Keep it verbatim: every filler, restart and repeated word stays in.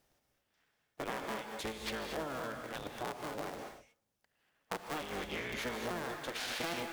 But I might teach your word in the proper way. I might use your word to shape